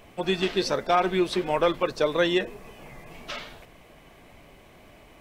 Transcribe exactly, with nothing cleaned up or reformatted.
मोदी जी की सरकार भी उसी मॉडल पर चल रही है।